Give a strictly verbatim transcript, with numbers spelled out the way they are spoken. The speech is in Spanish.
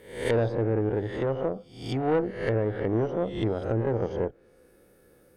Era severo y religioso, Ewell era ingenioso y bastante grosero.